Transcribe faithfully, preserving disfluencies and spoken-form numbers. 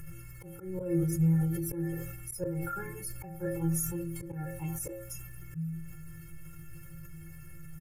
The freeway was nearly deserted, so the crews effortlessly to their exit.